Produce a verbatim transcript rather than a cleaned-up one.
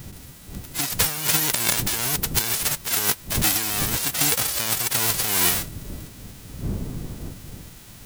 He's currently at Garrett Professor at the University of Southern California.